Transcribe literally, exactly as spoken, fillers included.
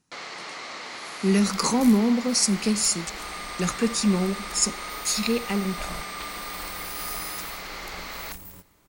Leurs grands membres sont cassés, leurs petits membres sont tirés alentour.